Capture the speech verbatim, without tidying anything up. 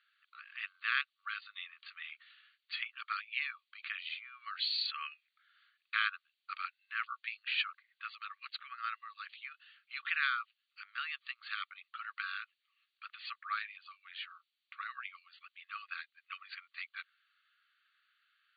And that resonated to me to, about you, because you are so adamant about never being shook. It doesn't matter what's going on in our life. You you can have a million things happening, good or bad, but the sobriety is always your priority. Always let me know that, that nobody's going to take that